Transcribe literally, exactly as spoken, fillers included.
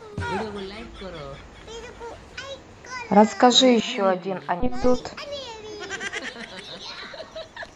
Расскажи еще один анекдот.